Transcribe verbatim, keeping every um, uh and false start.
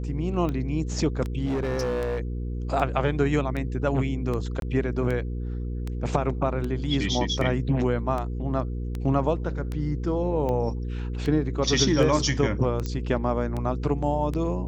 attimino all'inizio capire, avendo io la mente da Windows, capire dove fare un parallelismo sì, sì, tra sì. i due, ma una, una volta capito, alla fine ricordo sì, che sì, il desktop logica. si chiamava in un altro modo,